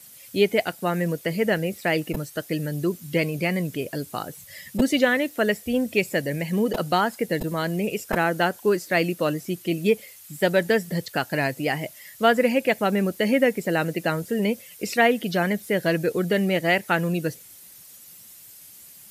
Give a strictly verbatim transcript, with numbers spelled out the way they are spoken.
ये थे अक़वाम मुत्तहिदा में इसराइल के मुस्तकिल मंदूब डैनी डैनन के अल्फाज। दूसरी जानिब फ़लस्तीन के सदर महमूद अब्बास के तर्जुमान ने इस करारदाद को इसराइली पॉलिसी के लिए ज़बरदस्त धचका करार दिया है। वाज़ेह है कि अक़वाम मुत्तहिदा की सलामती काउंसिल ने इसराइल की जानिब से ग़र्ब उर्दन में गैर कानूनी बस